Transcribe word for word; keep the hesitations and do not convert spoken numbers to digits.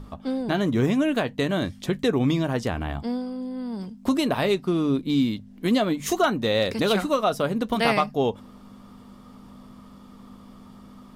음. 나는 여행을 갈 때는 절대 로밍을 하지 않아요. 음. 그게 나의 그 이 왜냐하면 휴가인데 그쵸. 내가 휴가 가서 핸드폰 네. 다 받고